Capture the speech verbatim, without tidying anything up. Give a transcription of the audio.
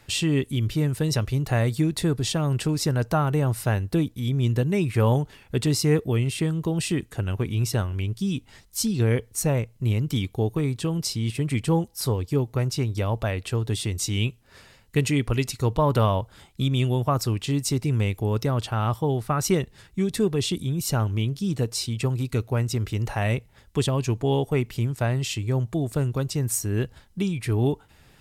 是影片分享平台 YouTube 上出现了大量反对移民的内容，而这些文宣攻势可能会影响民意，继而在年底国会中期选举中左右关键摇摆州的选情。根据 Politico 报道，移民文化组织界定美国调查后发现 YouTube 是影响民意的其中一个关键平台，不少主播会频繁使用部分关键词，例如